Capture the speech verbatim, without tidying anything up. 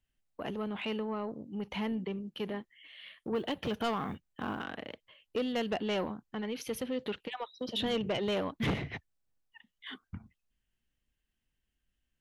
والوانه حلوه ومتهندم كده. والاكل طبعا آه، الا البقلاوه، انا نفسي اسافر تركيا مخصوص عشان البقلاوه.